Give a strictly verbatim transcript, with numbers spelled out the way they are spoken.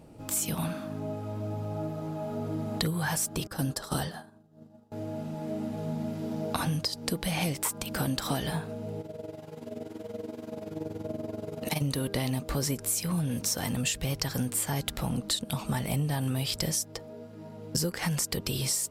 Du hast die Kontrolle. Und du behältst die Kontrolle. Wenn du deine Position zu einem späteren Zeitpunkt nochmal ändern möchtest, so kannst du dies